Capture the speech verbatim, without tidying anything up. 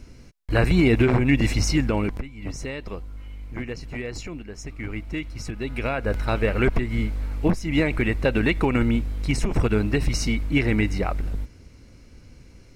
La vie est devenue difficile dans le pays du Cèdre, vu la situation de la sécurité qui se dégrade à travers le pays, aussi bien que l'état de l'économie qui souffre d'un déficit irrémédiable.